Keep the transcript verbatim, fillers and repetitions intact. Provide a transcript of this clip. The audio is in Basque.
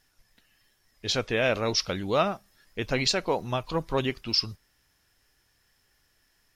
Esatea errauskailua eta gisako makroproiektu zuntzak.